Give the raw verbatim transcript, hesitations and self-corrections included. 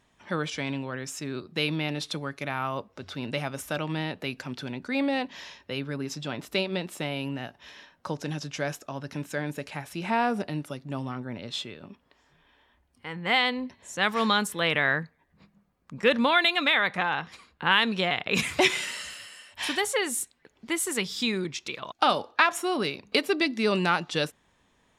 her restraining order suit. They managed to work it out between, they have a settlement, they come to an agreement, they release a joint statement saying that Colton has addressed all the concerns that Cassie has, and it's like no longer an issue. And then several months later, good morning, America. I'm gay. So this is this is a huge deal. Oh, absolutely. It's a big deal, not just